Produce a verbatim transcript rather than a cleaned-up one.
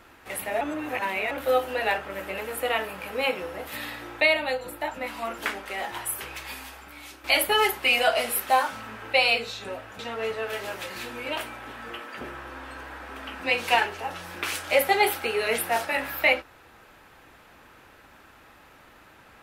Se ve muy buena, yo no puedo modelar porque tiene que ser alguien que me ayude, pero me gusta mejor como queda así. Este vestido está bello, bello, bello, bello, bello, mira, me encanta. Este vestido está perfecto.